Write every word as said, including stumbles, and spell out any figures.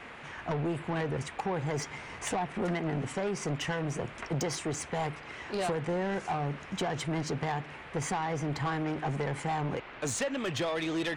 a week where the court has slapped women in the face in terms of disrespect yeah. for their uh, judgments about the size and timing of their family. A Senate Majority Leader